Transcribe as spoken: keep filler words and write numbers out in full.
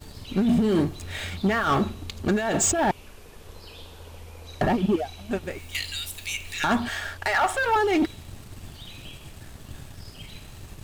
Mm-hmm. Now, that said, that idea of it getting off the beaten path, I also want to